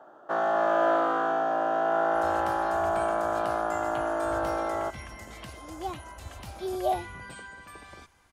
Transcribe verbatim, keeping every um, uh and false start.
Iya, iya.